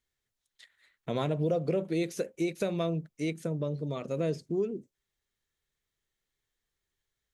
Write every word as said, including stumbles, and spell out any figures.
हमारा पूरा ग्रुप एक स, एक संग बंक एक संग बंक मारता था स्कूल।